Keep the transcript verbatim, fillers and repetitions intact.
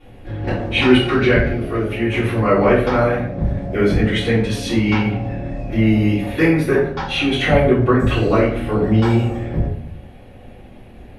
She was projecting for the future for my wife and I. It was interesting to see the things that she was trying to bring to light for me